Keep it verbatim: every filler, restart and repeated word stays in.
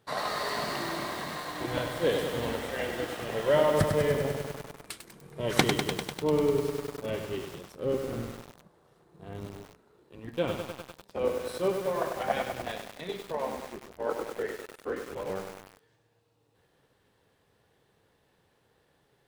And that's it. You want to transition to the router table. That gate gets closed, that gate gets open, and, and you're done. So, so far I haven't had any problems with the Harbor Freight, freight blower.